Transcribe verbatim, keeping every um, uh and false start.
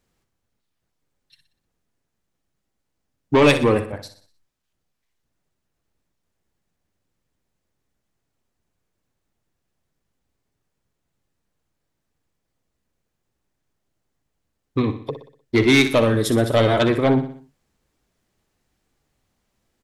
Boleh, boleh, Mas. Hmm. Jadi kalau di Sumatera Barat itu kan